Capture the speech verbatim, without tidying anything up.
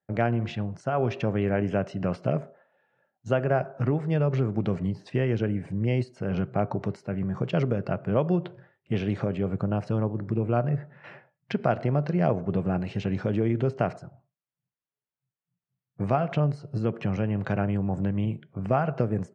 domaganiem się całościowej realizacji dostaw, zagra równie dobrze w budownictwie, jeżeli w miejsce rzepaku podstawimy chociażby etapy robót, jeżeli chodzi o wykonawcę robót budowlanych, czy partię materiałów budowlanych, jeżeli chodzi o ich dostawcę. Walcząc z obciążeniem karami umownymi, warto więc